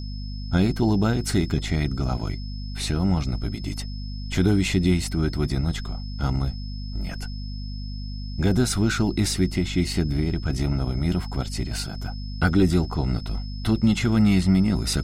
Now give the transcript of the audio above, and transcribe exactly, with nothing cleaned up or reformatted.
Аид улыбается и качает головой. Все можно победить. Чудовище действует в одиночку, а мы — нет. Гадес вышел из светящейся двери подземного мира в квартире Сета. Оглядел комнату. Тут ничего не изменилось,